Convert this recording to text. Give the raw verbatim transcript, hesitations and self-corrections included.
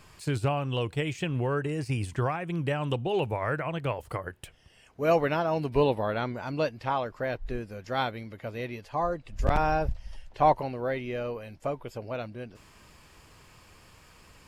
is on location. Word is he's driving down the boulevard on a golf cart. Well, we're not on the boulevard. I'm I'm letting Tyler Kraft do the driving because, Eddie, it's hard to drive, talk on the radio, and focus on what I'm doing.